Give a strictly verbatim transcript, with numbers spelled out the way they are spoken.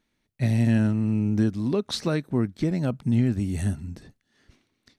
And it looks like we're getting up near the end.